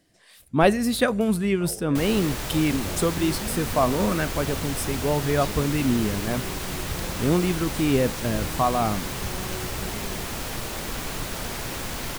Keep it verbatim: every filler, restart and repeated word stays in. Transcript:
Mas existem alguns livros também que, sobre isso que você falou, né, pode acontecer igual veio a pandemia, né? Tem um livro que é, é, fala...